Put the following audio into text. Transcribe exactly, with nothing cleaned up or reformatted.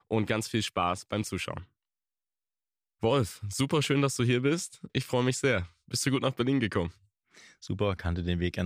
und ganz viel Spaß beim Zuschauen. Wolf, super schön, dass du hier bist. Ich freue mich sehr. Bist du gut nach Berlin gekommen? Super, kannte den Weg